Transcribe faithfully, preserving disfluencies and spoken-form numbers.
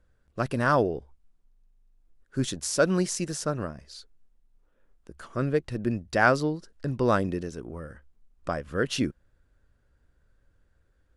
like an owl who should suddenly see the sunrise. The convict had been dazzled and blinded, as it were, by virtue.